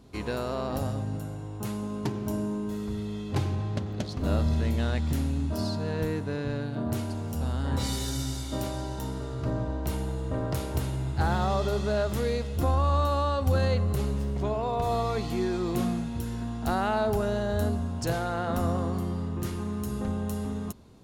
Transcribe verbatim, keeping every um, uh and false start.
There's nothing I can say there to find you. Out of every fall waiting for you, I went down.